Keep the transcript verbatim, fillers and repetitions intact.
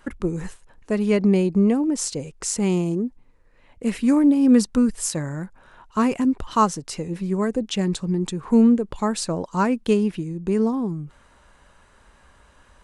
Booth that he had made no mistake, saying, "If your name is Booth, sir, I am positive you are the gentleman to whom the parcel I gave you belongs."